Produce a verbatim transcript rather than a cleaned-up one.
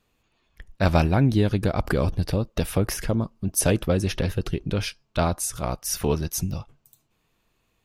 Er war langjähriger Abgeordneter der Volkskammer und zeitweise stellvertretender Staatsratsvorsitzender.